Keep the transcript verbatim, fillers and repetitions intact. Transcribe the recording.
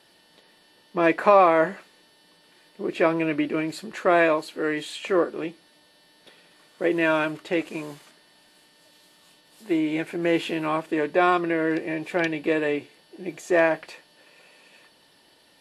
my car, which I'm going to be doing some trials very shortly. Right now I'm taking the information off the odometer and trying to get a, an exact